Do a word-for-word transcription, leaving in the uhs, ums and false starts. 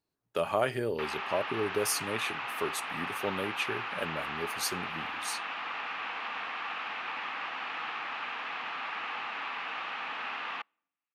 The high hill is a popular destination for its beautiful nature and magnificent views.